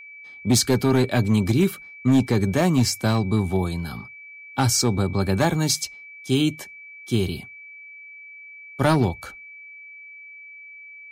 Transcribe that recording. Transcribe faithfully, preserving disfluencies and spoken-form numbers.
без которой Огнегриф никогда не стал бы воином. Особая благодарность Кейт Керри. Пролог.